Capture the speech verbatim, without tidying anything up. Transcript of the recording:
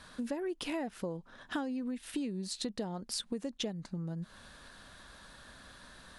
Very careful how you refuse to dance with a gentleman.